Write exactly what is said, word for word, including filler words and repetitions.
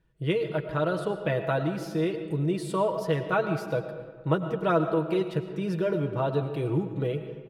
ये अठारह सौ पैंतालीस से उन्नीस सौ सैंतालीस तक मध्य प्राँतों के छत्तीसगढ़ विभाजन के रूप में